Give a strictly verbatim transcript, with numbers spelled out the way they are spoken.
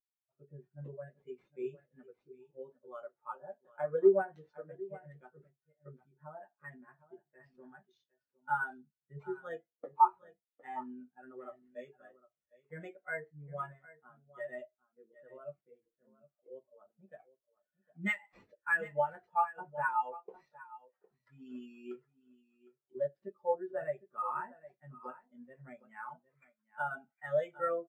because number one, it takes space, and number two, it holds a lot of product. I really wanted to start my kit and investment from Beauty Palette. I maxed it best so much. Um, this is like awesome, and I don't know what else to say, but if you're a makeup artist and you want it, um, get it. It will take a lot of space and hold a lot of makeup. Next, I want to talk about the lipstick holders that I got and what's in them right now. Um, L A Girls